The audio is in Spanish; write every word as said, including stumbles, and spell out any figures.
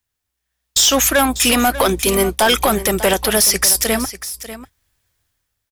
Sufre un clima continental con temperaturas extremas